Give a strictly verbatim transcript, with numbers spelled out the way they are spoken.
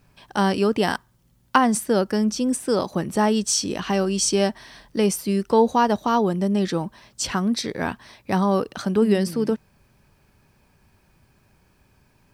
呃，有点暗色跟金色混在一起，还有一些类似于钩花的花纹的那种墙纸，然后很多元素都